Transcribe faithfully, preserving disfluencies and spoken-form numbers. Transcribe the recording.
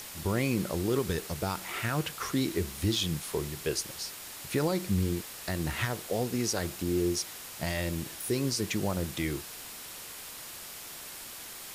brain a little bit about how to create a vision for your business. If you're like me and have all these ideas and things that you want to do,